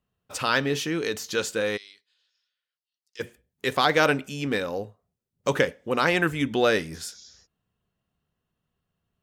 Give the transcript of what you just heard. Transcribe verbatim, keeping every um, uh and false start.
time issue. It's just a, if, if I got an email, okay, when I interviewed Blaze,